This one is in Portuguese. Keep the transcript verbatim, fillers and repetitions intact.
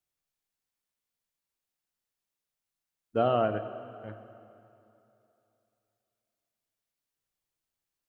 Da hora. É.